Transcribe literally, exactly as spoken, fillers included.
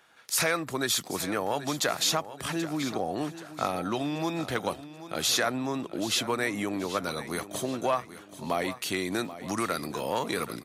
사연 보내실 곳은요. 문자 샵 팔구일공, 아, 롱문 백 원, 아, 샷문 오십 원의 이용료가 나가고요. 콩과 마이케이는 무료라는 거 여러분